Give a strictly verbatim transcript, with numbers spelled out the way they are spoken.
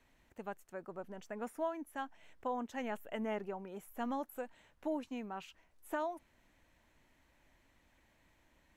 aktywacji Twojego wewnętrznego słońca, połączenia z energią miejsca mocy. Później masz całą